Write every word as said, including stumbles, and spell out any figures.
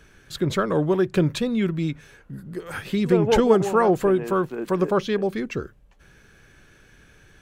is concerned, or will it continue to be heaving well, to well, and fro for, for, for the foreseeable future?